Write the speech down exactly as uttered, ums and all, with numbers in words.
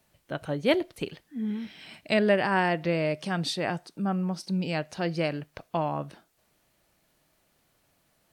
att ha hjälp till? Mm. Eller är det kanske att man måste mer ta hjälp av